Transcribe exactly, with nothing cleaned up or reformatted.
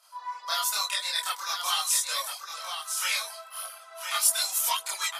I'm still getting a couple of bucks still. Real. I'm still fucking with